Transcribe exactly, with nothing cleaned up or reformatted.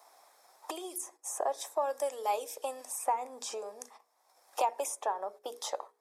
Please search for the Life in San Juan Capistrano picture.